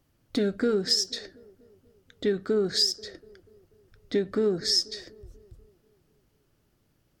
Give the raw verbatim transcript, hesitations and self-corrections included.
Du gust, du gust, du gust.